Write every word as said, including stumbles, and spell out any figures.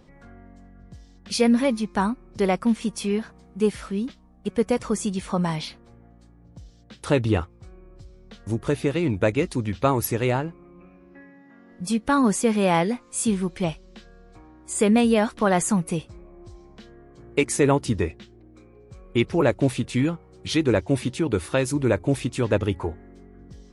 J'aimerais du pain, de la confiture, des fruits, et peut-être aussi du fromage. Très bien. Vous préférez une baguette ou du pain aux céréales? Du pain aux céréales, s'il vous plaît. C'est meilleur pour la santé. Excellente idée. Et pour la confiture, j'ai de la confiture de fraises ou de la confiture d'abricot.